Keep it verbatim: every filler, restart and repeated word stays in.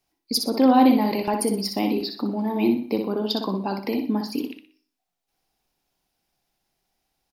Es pot trobar en agregats hemisfèrics, comunament de porosa compacte massiu.